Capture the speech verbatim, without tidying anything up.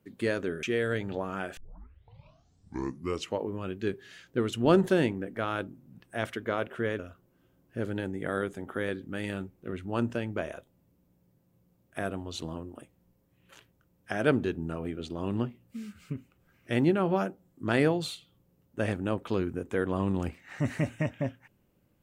together, sharing life. That's what we want to do. There was one thing that God, after God created heaven and the earth and created man, there was one thing bad. Adam was lonely. Adam didn't know he was lonely. And you know what? Males, they have no clue that they're lonely.